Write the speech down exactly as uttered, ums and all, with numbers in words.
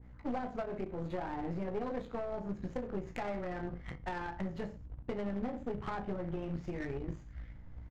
lots of other people's drives. You know, the Elder Scrolls, and specifically Skyrim, uh, has just been an immensely popular game series.